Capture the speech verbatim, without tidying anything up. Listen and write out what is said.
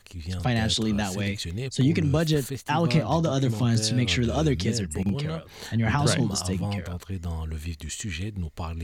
financially that way. So you can budget, allocate all the other funds to make sure the other kids are taken care of and your household is taken care of.